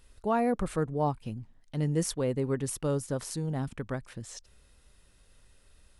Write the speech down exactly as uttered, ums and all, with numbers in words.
Squire preferred walking, and in this way they were disposed of soon after breakfast.